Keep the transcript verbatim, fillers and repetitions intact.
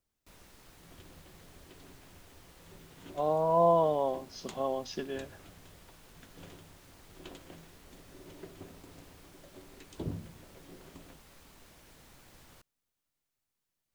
哦，指环王系列。